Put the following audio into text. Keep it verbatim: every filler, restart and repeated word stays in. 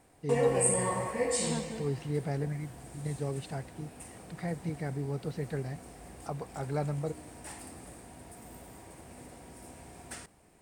एक दो महीने में। तो इसलिए पहले मेरी दीदी ने जॉब स्टार्ट की, तो खैर ठीक है, अभी वो तो सेटल्ड है। अब अगला नंबर